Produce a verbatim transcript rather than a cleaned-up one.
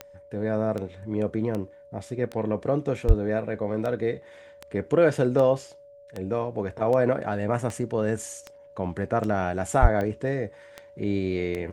te voy a dar mi opinión. Así que por lo pronto yo te voy a recomendar que, que pruebes el dos, el dos porque está bueno. Además así podés completar la, la saga, ¿viste? Y